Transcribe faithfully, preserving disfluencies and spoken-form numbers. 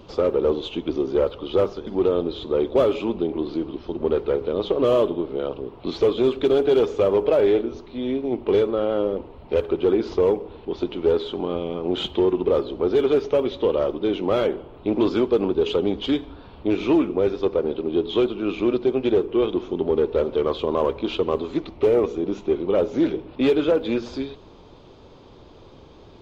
Sabe, aliás, os tigres asiáticos já se segurando isso daí, com a ajuda, inclusive, do Fundo Monetário Internacional, do governo dos Estados Unidos, porque não interessava para eles que, em plena época de eleição, você tivesse uma, um estouro do Brasil. Mas ele já estava estourado desde maio, inclusive, para não me deixar mentir, em julho, mais exatamente no dia dezoito de julho, teve um diretor do Fundo Monetário Internacional aqui, chamado Vitor Tanzer, ele esteve em Brasília, e ele já disse